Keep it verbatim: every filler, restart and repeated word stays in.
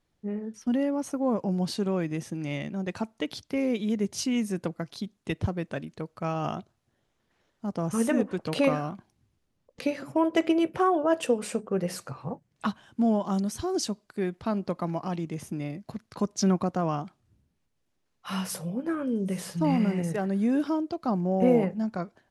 えーそれはすごい面白いですね。なので買ってきて家でチーズとか切って食べたりとか、あとはあ、でも、スープとけ、か、基本的にパンは朝食ですか？あ、もうあのさん食パンとかもありですね。こ、こっちの方は。あ、そうなんですそうなんですよ。あね。の夕飯とかも、ええ、なんか